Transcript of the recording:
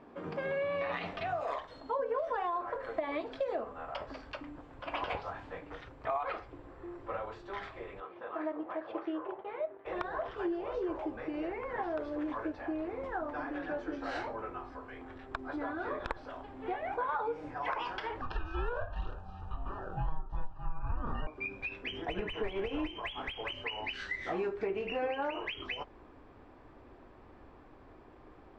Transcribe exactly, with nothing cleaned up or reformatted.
Thank you. Oh, you're welcome. Thank you. I think. But I was still skating on thin ice. Let me touch your beak again. Oh, yeah, you're a good girl. You're a good girl. Diet and exercise weren't enough for me. I stopped kidding myself. Get close. Are you pretty? Are you a pretty girl?